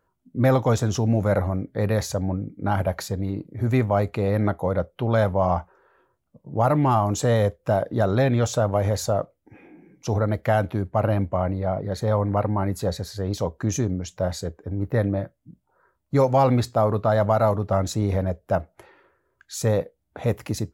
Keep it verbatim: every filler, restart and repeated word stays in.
melkoisen sumuverhon edessä mun nähdäkseni, hyvin vaikea ennakoida tulevaa. Varmaa on se, että jälleen jossain vaiheessa suhdanne kääntyy parempaan ja, ja se on varmaan itse asiassa se iso kysymys tässä, että, että miten me jo valmistaudutaan ja varaudutaan siihen, että se hetki sitten